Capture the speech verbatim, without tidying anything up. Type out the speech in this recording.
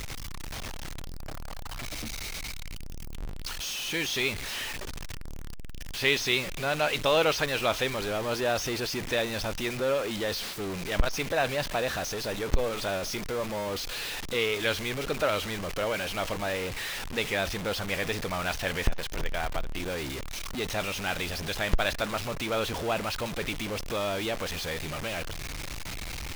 Sí, sí. Sí, sí, no, no, y todos los años lo hacemos, llevamos ya seis o siete años haciéndolo y ya es un... Y además siempre las mismas parejas, ¿eh? O sea, yo, o sea, siempre vamos eh, los mismos contra los mismos, pero bueno, es una forma de, de quedar siempre los amiguetes y tomar unas cervezas después de cada partido y, y echarnos unas risas. Entonces también para estar más motivados y jugar más competitivos todavía, pues eso decimos, venga, pues